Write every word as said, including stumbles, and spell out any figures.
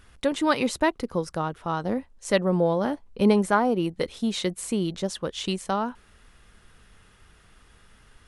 "Don't you want your spectacles, godfather?" said Romola, in anxiety that he should see just what she saw.